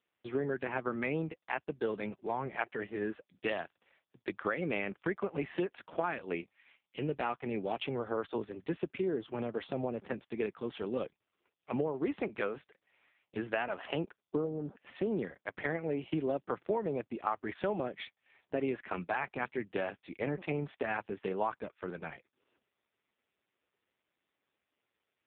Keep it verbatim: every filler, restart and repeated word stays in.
is rumored to have remained at the building long after his death. The gray man frequently sits quietly in the balcony watching rehearsals and disappears whenever someone attempts to get a closer look. A more recent ghost is that of Hank Williams Senior Apparently, he loved performing at the Opry so much that he has come back after death to entertain staff as they lock up for the night.